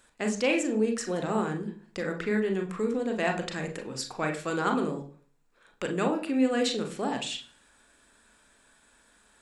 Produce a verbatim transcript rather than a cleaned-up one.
As days and weeks went on, there appeared an improvement of appetite that was quite phenomenal, but no accumulation of flesh.